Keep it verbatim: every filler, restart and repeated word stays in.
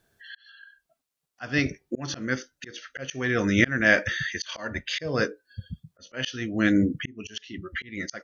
I think once a myth gets perpetuated on the internet, it's hard to kill it, especially when people just keep repeating it. It's like